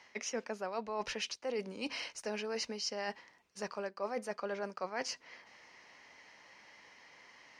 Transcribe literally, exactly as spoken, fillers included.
jak się okazało, bo przez cztery dni zdążyłyśmy się zakolegować, zakoleżankować.